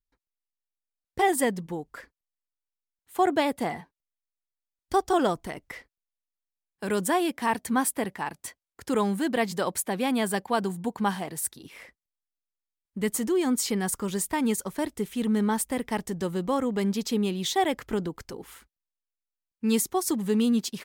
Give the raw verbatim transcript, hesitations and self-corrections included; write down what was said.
P Z Book. Forbete. Totolotek. Rodzaje kart Mastercard, którą wybrać do obstawiania zakładów bukmacherskich. Decydując się na skorzystanie z oferty firmy Mastercard do wyboru, będziecie mieli szereg produktów. Nie sposób wymienić ich